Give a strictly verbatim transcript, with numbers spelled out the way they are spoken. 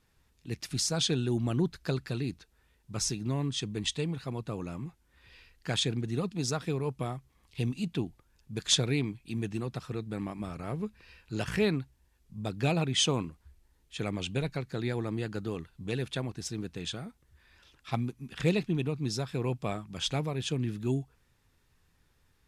לתפיסה של לאומנות כלכלית בסגנון שבין שתי מלחמות העולם, כאשר מדינות מזרח אירופה המעיטו בקשרים עם מדינות אחרות במערב, לכן בגל הראשון של המשבר הכלכלי העולמי הגדול ב-אלף תשע מאות עשרים ותשע, חלק ממדינות מזרח אירופה בשלב הראשון נפגעו